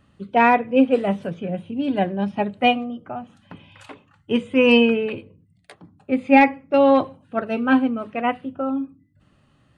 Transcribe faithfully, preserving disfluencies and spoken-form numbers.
desde la sociedad civil, al no ser técnicos, ese, ese acto por demás democrático